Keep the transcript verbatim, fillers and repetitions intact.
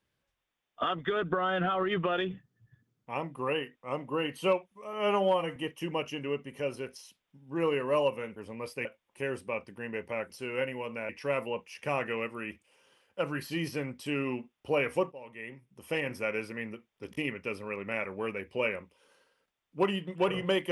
I'm good, Brian. How are you, buddy? I'm great. I'm great. So I don't want to get too much into it because it's really irrelevant, because unless they cares about the Green Bay Packers, to anyone that travel up to Chicago every every season to play a football game, the fans, that is. I mean, the, the team, it doesn't really matter where they play them. What do you what do you make